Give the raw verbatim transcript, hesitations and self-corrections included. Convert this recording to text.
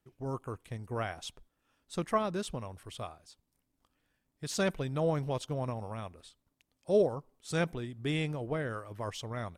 worker can grasp. So try this one on for size. It's simply knowing what's going on around us, or simply being aware of our surroundings.